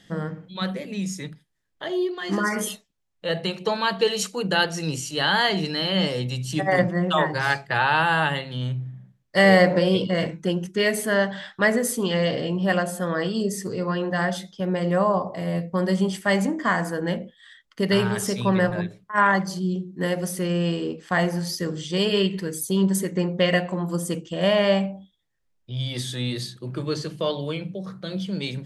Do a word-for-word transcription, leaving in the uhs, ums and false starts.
Hum. Uma delícia. Aí, mas assim, Mas é, tem que tomar aqueles cuidados iniciais, né? De tipo, é não salgar a verdade. carne. É bem, é, tem que ter essa. Mas assim, é, em relação a isso, eu ainda acho que é melhor é, quando a gente faz em casa, né? Porque daí Ah, você sim, come à verdade. vontade, né? Você faz o seu jeito, assim, você tempera como você quer. Isso, isso. O que você falou é importante mesmo.